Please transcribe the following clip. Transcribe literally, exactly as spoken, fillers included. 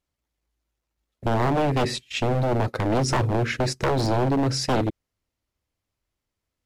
Um homem vestindo uma camisa roxa está usando uma seringa.